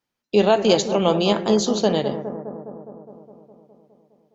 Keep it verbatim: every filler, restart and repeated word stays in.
Irrati-astronomia hain zuzen ere.